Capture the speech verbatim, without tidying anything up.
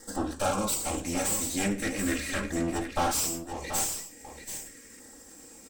sepultados al día siguiente en el Jardín de Paz Oeste.